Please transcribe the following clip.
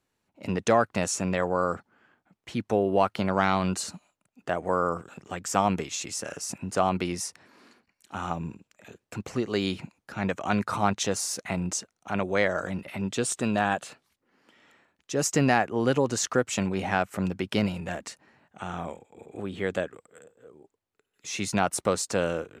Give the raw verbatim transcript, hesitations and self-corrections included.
in the darkness, and there were people walking around that were like zombies, she says. And zombies, um, completely kind of unconscious and unaware. And, and just in that, just in that little description we have from the beginning, that uh, we hear that she's not supposed to